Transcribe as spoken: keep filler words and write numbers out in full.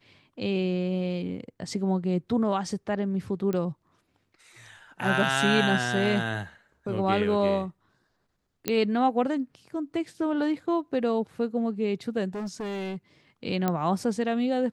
eh, así como que tú no vas a estar en mi futuro. Algo así, no sé. Ah, Fue ok, como ok. algo que no me acuerdo en qué contexto me lo dijo, pero fue como que chuta, entonces eh, no vamos a ser amigas